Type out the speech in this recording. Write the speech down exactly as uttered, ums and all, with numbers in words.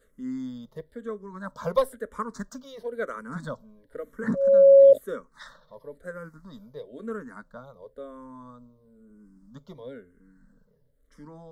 이 대표적으로 그냥 밟았을 때 바로 제트기 소리가 나는 음, 그런 플랫 페달들도 있어요. 어, 그런 페달들도 있는데 오늘은 약간 어떤 느낌을 주로